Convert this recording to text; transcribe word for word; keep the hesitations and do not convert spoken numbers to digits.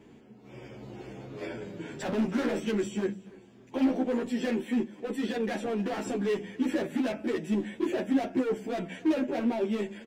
Ça va me pleurer, monsieur. Comment comprendre une petite jeune fille, un petit jeune garçon de l'assemblée, il fait ville à paix, il fait ville à paix au frère, il est pas marié.